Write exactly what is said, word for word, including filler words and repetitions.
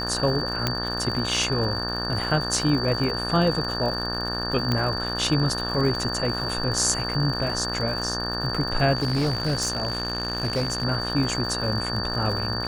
told Anne to be sure and have tea ready at five o'clock, but now she must hurry to take off her second-best dress and prepare the meal herself against Matthew's return from ploughing.